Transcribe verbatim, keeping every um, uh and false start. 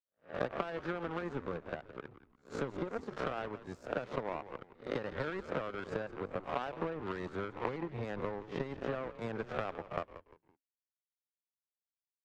Try a German razor blade factory. So give us a try with this special offer. Get a Harry starter set with a five-blade razor, weighted handle, shave gel, and a travel cup.